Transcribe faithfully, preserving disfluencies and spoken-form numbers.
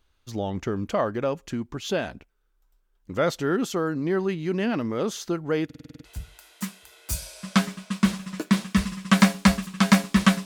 long-term target of two percent. Investors are nearly unanimous that rates